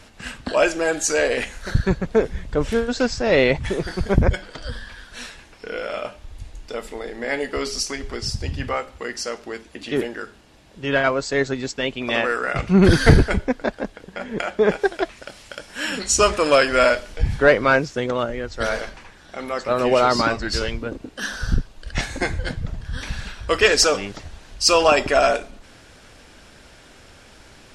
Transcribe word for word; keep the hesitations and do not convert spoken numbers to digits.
Wise man say. Confucius say. Yeah, definitely. Man who goes to sleep with stinky butt wakes up with itchy dude, finger. Dude, I was seriously just thinking that. All the way around. Something like that. Great minds think alike, that's right. I'm not so I don't know what our minds obviously. are doing, but... Okay, so, so like... Uh,